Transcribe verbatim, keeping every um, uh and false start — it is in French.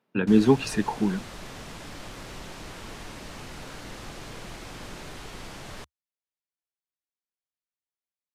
La maison qui s'écroule.